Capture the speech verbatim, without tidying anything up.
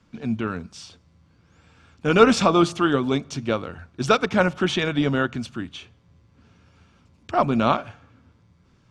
endurance. Now notice how those three are linked together. Is that the kind of Christianity Americans preach? Probably not.